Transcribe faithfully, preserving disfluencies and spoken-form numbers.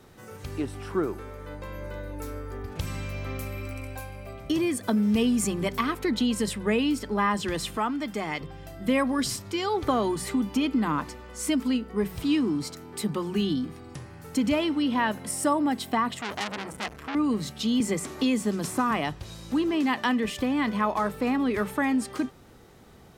is true. It is amazing that after Jesus raised Lazarus from the dead, there were still those who did not, simply refused to believe. Today we have so much factual evidence that proves Jesus is the Messiah, we may not understand how our family or friends could